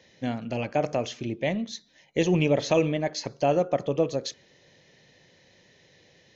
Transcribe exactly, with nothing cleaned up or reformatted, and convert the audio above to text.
de la Carta als Filipencs és universalment acceptada per tots els experts.